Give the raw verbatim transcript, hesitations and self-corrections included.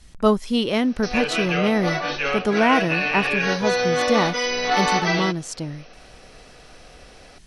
Both he and Perpetua married, but the latter, after her husband's death, entered a monastery.